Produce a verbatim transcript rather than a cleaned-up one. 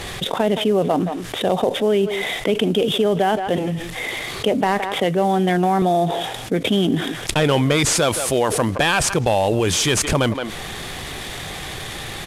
There's quite a few of them. So hopefully they can get healed up and get back to going their normal routine. I know Mesa for from basketball was just coming